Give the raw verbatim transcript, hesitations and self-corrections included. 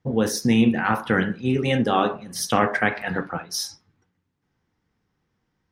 was named after an alien dog in "Star Trek Enterprise".